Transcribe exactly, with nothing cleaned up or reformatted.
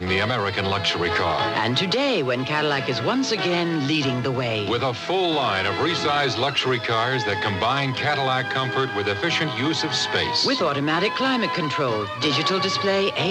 The American luxury car. And today, when Cadillac is once again leading the way. With a full line of resized luxury cars that combine Cadillac comfort with efficient use of space. With automatic climate control, digital display,